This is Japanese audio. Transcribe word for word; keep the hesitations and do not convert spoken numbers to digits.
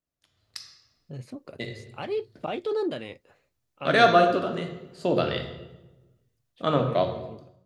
そうか。え、あれ、バイトなんだね。あれはバイトだね。そうだね。あ、なんか、